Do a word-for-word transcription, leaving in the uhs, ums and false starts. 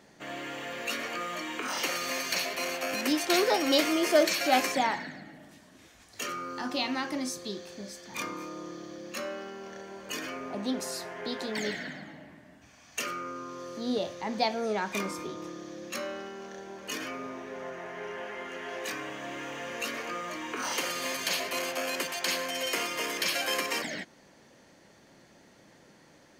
These games like make me so stressed out. Okay, I'm not gonna speak this time. I think speaking make... Yeah, I'm definitely not gonna speak.